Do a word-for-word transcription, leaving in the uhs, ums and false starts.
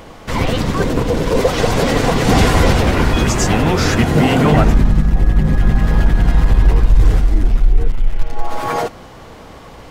Всему шипению от...